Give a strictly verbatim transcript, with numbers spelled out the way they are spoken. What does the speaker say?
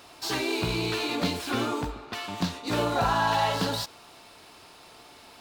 See me through your eyes.